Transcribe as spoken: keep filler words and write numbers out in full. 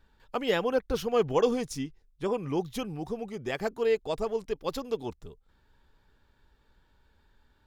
আমি এমন একটা সময়ে বড় হয়েছি যখন লোকজন মুখোমুখি দেখা করে কথা বলতে পছন্দ করত।